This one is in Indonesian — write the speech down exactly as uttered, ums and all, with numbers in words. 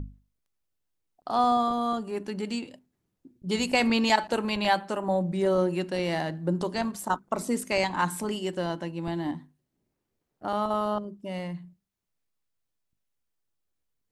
Oh gitu. Jadi jadi kayak miniatur-miniatur mobil gitu ya. Bentuknya sa- persis kayak yang asli gitu atau gimana? Oh, oke.